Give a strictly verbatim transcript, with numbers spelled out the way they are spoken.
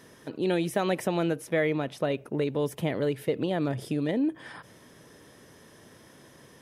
You know, you sound like someone that's very much like labels can't really fit me. I'm a human.